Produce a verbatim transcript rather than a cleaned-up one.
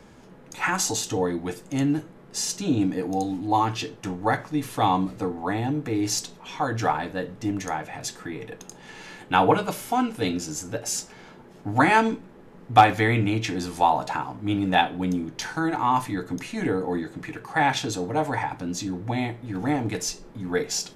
Castle Story within Steam, it will launch it directly from the RAM-based hard drive that DimDrive has created. Now, one of the fun things is this. RAM, by very nature, is volatile, meaning that when you turn off your computer or your computer crashes or whatever happens, your RAM, your RAM gets erased.